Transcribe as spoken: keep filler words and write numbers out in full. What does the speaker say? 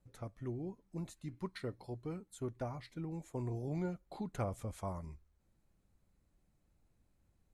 Tableau und die Butcher-Gruppe zur Darstellung von Runge-Kutta-Verfahren.